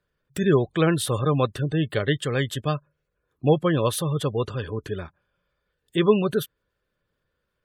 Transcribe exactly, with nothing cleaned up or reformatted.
ରାତିରେ ଓକଲାଣ୍ଡ ସହର ମଧ୍ୟ ଦେଇ ଗାଡ଼ି ଚଳାଇ ଯିବା ମୋ ପାଇଁ ଅସହଜ ବୋଧ ହେଉଥିଲା ଏବଂ ମୋତେ